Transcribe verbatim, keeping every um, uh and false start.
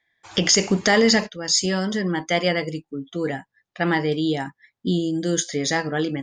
Executar les actuacions en matèria d'agricultura, ramaderia i indústries agroalimentàries